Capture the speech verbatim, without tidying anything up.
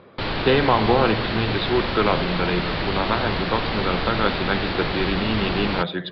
Teema on kohalikes meedias suurt kõlapinda leidnud, kuna vähem kui kaks nädalat tagasi vägistati Rimini linnas üks